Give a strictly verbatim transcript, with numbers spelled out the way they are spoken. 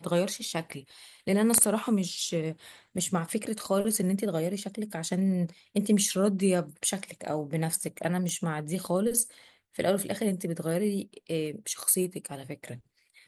تغيرش الشكل. لان انا الصراحه مش مش مع فكره خالص ان انت تغيري شكلك عشان انت مش راضيه بشكلك او بنفسك. انا مش مع دي خالص. في الاول وفي الاخر انت بتغيري آه، شخصيتك على فكره.